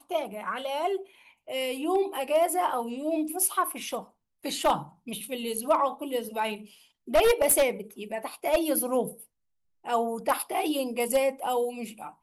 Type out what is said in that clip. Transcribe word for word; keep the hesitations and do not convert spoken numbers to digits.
محتاجة على الأقل آه، يوم أجازة أو يوم فسحة في الشهر، في الشهر مش في الأسبوع أو كل أسبوعين. ده يبقى ثابت، يبقى تحت أي ظروف أو تحت أي إنجازات أو مش